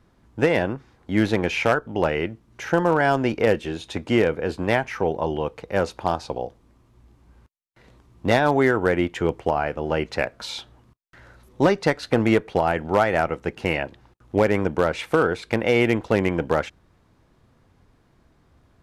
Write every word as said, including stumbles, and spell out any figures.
Then, using a sharp blade, trim around the edges to give as natural a look as possible. Now we are ready to apply the latex. Latex can be applied right out of the can. Wetting the brush first can aid in cleaning the brush.